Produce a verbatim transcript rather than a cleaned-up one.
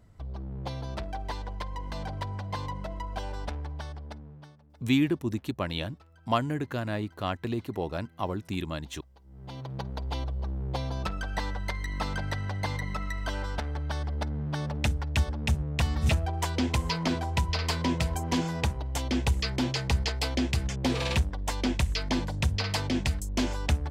വീട് പുതുക്കി പണിയാൻ മണ്ണെടുക്കാനായി കാട്ടിലേക്ക് പോകാൻ അവൾ തീരുമാനിച്ചു.